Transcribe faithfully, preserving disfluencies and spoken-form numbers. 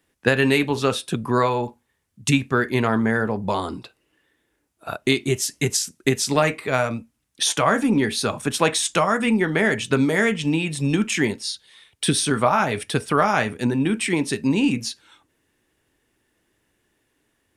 that enables us to grow deeper in our marital bond. Uh, it, it's it's it's like um, starving yourself. It's like starving your marriage. The marriage needs nutrients to survive, to thrive, and the nutrients it needs